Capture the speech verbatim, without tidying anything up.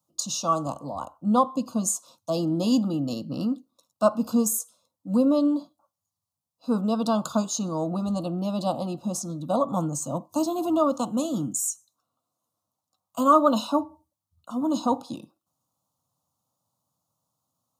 to shine that light, not because they need me, need me, but because women who have never done coaching or women that have never done any personal development on themselves, they don't even know what that means. And I want to help, I want to help you.